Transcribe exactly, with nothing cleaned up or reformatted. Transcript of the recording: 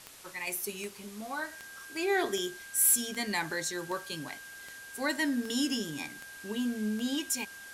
organized so you can more clearly see the numbers you're working with. For the median, we need to